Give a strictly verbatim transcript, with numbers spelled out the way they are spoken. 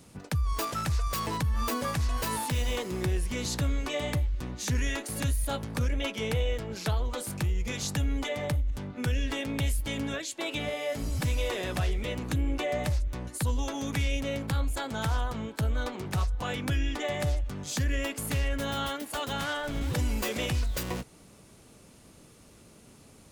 Сенен өзге ешкімге жүрек сөз сап көрмеген, жалғыз күй кештім де мүлдем естен өшпеген. Теңе баймен күнде сұлу бейнең тамсанам, тыным таппай мүлде жүрек сені аңсаған. Үндемей